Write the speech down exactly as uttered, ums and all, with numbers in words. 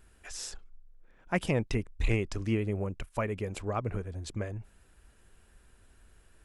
Yes. I can't take pay to lead anyone to fight against Robin Hood and his men.